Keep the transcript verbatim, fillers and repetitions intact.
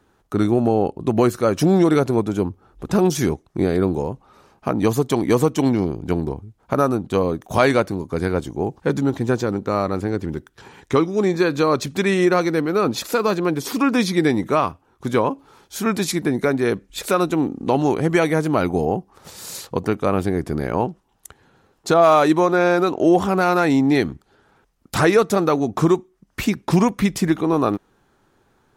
그리고 뭐 또 뭐 있을까요? 중국 요리 같은 것도 좀 뭐 탕수육, 예, 이런 거 한 여섯 종 여섯 종류 정도. 하나는 저 과일 같은 것까지 해가지고 해두면 괜찮지 않을까라는 생각이 듭니다. 결국은 이제 저 집들이를 하게 되면은 식사도 하지만 이제 술을 드시게 되니까, 그죠? 술을 드시게 되니까 이제 식사는 좀 너무 헤비하게 하지 말고 어떨까 하는 생각이 드네요. 자, 이번에는 오하나하나이님. 다이어트 한다고 그룹 피, 그룹 피티를 끊어놨,